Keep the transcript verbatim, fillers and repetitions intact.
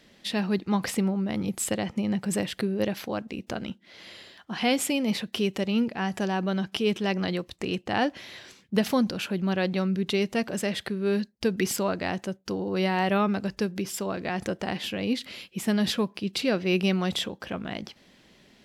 se, hogy maximum mennyit szeretnének az esküvőre fordítani. A helyszín és a catering általában a két legnagyobb tétel, de fontos, hogy maradjon büdzsétek az esküvő többi szolgáltatójára, meg a többi szolgáltatásra is, hiszen a sok kicsi a végén majd sokra megy.